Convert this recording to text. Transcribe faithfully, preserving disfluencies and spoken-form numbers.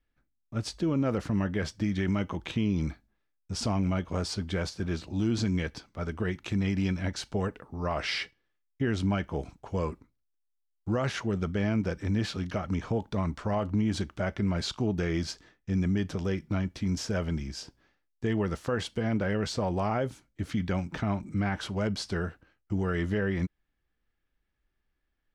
Let's do another from our guest D J Michael Keane. The song Michael has suggested is Losing It by the great Canadian export Rush. Here's Michael, quote, Rush were the band that initially got me hooked on prog music back in my school days in the mid to late nineteen seventies. They were the first band I ever saw live, if you don't count Max Webster, who were a very